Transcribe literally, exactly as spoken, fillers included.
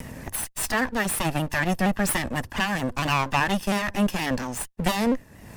Start by saving thirty-three percent with Prime on all body care and candles. Then,